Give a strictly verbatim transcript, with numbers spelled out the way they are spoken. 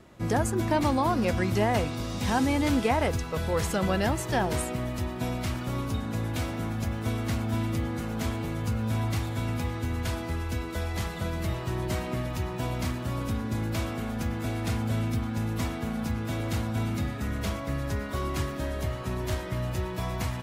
doesn't come along every day. Come in and get it before someone else does.